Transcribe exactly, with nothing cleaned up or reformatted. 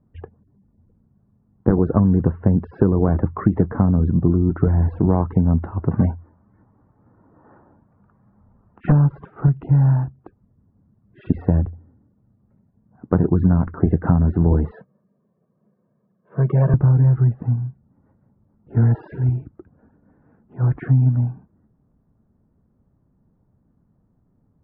There was only the faint silhouette of Krita Kano's blue dress rocking on top of me. "Just forget," she said, but it was not Krita Kano's voice. "Forget about everything. You're asleep. You're dreaming."